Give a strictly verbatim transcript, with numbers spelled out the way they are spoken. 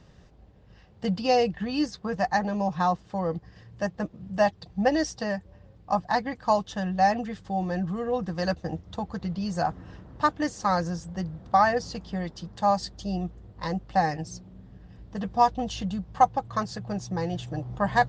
The D A agrees with the Animal Health Forum that the that Minister of Agriculture, Land Reform and Rural Development, Thoko Didiza, publicizes the biosecurity task team and plans. The department should do proper consequence management, perhaps